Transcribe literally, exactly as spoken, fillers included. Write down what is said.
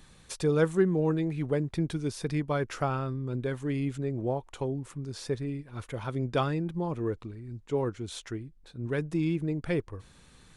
Still every morning he went into the city by tram, and every evening walked home from the city after having dined moderately in George's Street and read the evening paper.